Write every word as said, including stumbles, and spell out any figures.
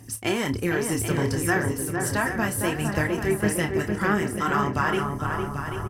and irresistible desserts. Start by saving thirty-three percent with Prime on all body, body, body.